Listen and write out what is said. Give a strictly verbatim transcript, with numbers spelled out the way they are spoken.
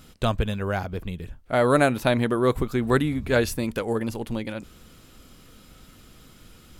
dump it into R A B if needed. All right, we're running out of time here, but real quickly, where do you guys think that Oregon is ultimately going to